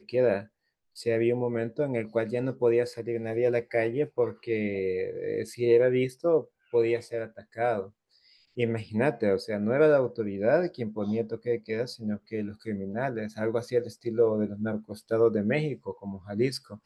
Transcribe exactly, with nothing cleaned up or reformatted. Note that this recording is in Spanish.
queda. Sí, había un momento en el cual ya no podía salir nadie a la calle porque eh, si era visto podía ser atacado. Imagínate, o sea, no era la autoridad quien ponía toque de queda, sino que los criminales, algo así al estilo de los narcoestados de México, como Jalisco.